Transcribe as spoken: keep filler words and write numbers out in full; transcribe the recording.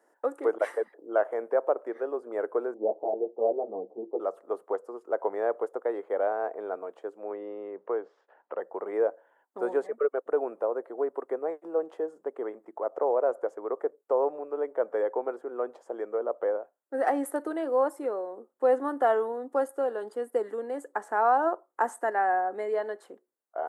Okay. Pues la gente, la gente a partir de los miércoles ya sale toda la noche y pues las, los puestos, la comida de puesto callejera en la noche es muy pues recurrida. Entonces yo siempre me he preguntado de que, güey, ¿por qué no hay lonches de que veinticuatro horas? Te aseguro que todo el mundo le encantaría comerse un lonche saliendo de la peda. Pues ahí está tu negocio. Puedes montar un puesto de lonches de lunes a sábado hasta la medianoche. Ah,